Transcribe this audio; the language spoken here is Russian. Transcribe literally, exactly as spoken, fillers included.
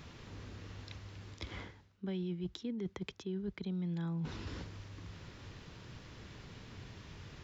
боевики детективы криминал